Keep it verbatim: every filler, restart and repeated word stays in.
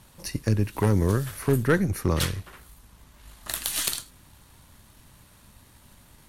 Multi-edit grammar for Dragonfly.